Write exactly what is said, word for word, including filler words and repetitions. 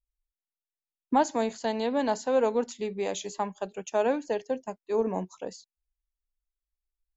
მას მოიხსენიებენ ასევე როგორც ლიბიაში სამხედრო ჩარევის ერთ-ერთ აქტიურ მომხრეს.